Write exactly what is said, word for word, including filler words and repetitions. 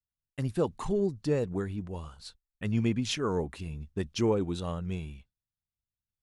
and he fell cold dead where he was. And you may be sure, O king, that joy was on me.